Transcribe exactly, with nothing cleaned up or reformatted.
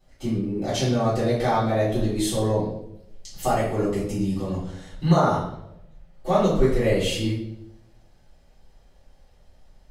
ti accendono la telecamera e tu devi solo fare quello che ti dicono. Ma quando poi cresci